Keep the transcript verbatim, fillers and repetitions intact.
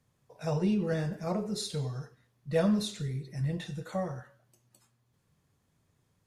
Ali ran out of the store, down the street and into the car.